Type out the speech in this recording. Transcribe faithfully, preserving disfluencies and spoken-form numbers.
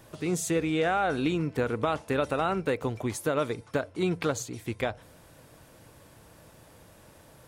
In Serie A l'Inter batte l'Atalanta e conquista la vetta in classifica.